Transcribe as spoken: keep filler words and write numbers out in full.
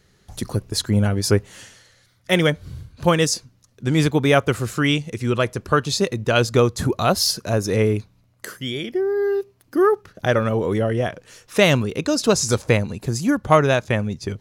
to click the screen, obviously. Anyway, point is, the music will be out there for free. If you would like to purchase it, it does go to us as a creator group. I don't know what we are yet. Family. It goes to us as a family because you're part of that family too.